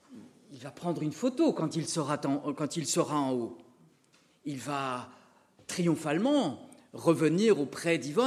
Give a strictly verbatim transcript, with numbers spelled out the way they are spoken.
il va prendre une photo quand il sera en, quand il sera en haut. Il va triomphalement revenir auprès d'Yvonne